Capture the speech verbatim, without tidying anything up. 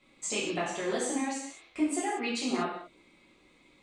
State Investor listeners, consider reaching out